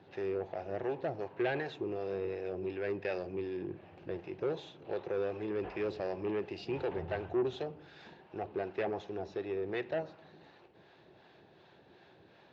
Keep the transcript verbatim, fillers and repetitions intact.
Este, hojas de rutas, dos planes, uno de dos mil veinte a dos mil veintidós, otro de dos mil veintidós a dos mil veinticinco que está en curso. Nos planteamos una serie de metas